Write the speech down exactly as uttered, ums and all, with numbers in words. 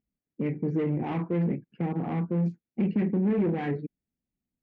and presenting offers and counter offers, and can familiarize you